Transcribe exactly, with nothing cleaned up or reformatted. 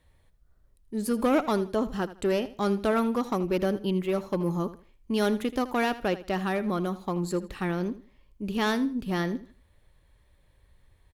যোগৰ অন্তঃভাগটোৱে অন্তৰংগ সংবেদন ইন্দ্ৰিয়সমূহক নিয়ন্ত্ৰিত কৰা প্ৰত্যাহাৰ মনঃসংযোগ ধাৰণ ধ্যান ধ্যান